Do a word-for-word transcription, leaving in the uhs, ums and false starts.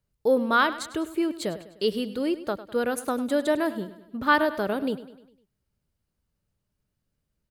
ଓ March two future ଏହି ଦୁଇ ତତ୍ତ୍ୱର ସଂଯୋଜନ ହିଁ ଭାରତର ନୀତି ।